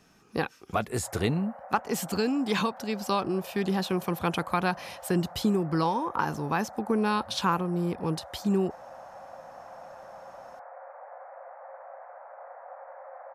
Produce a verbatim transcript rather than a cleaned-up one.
Ja. Was ist drin? Was ist drin? Die Hauptrebsorten für die Herstellung von Franciacorta sind Pinot Blanc, also Weißburgunder, Chardonnay und Pinot.